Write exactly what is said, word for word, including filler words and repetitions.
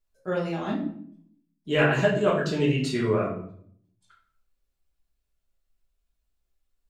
early on? Yeah, I had the opportunity to um,